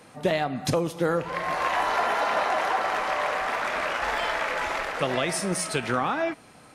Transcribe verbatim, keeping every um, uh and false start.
Damn toaster. The license to drive?